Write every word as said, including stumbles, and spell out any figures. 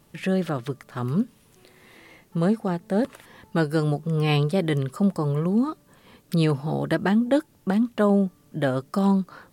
rơi vào vực thẳm. Mới qua Tết mà gần một ngàn gia đình không còn lúa. Nhiều hộ đã bán đất, bán trâu, đợ con,